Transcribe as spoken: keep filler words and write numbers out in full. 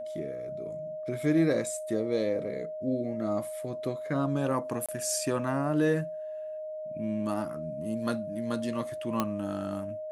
chiedo, preferiresti avere una fotocamera professionale? Ma imma- immagino che tu non,